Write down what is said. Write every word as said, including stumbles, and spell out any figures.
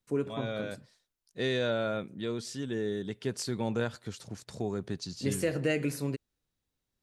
Faut le prendre comme Ouais. ça. Et euh, il y a aussi les, les quêtes secondaires que je trouve trop Les répétitives. serres d'aigle sont